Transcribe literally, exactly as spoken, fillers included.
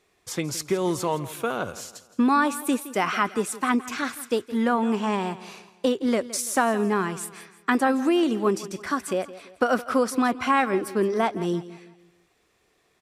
skills on first. My sister had this fantastic long hair. It looked so nice, and I really wanted to cut it, but of course my parents wouldn't let me.